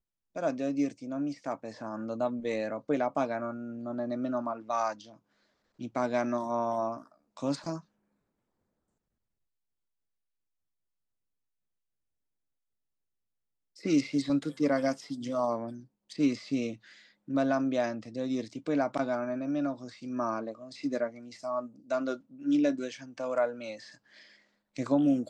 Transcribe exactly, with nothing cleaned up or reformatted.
Però devo dirti, non mi sta pesando davvero. Poi la paga non non è nemmeno malvagia. Mi pagano cosa? Sì, sì, son tutti ragazzi giovani. Sì, sì, un bell'ambiente, devo dirti. Poi la paga non è nemmeno così male. Considera che mi stavano dando milleduecento euro € al mese, che comunque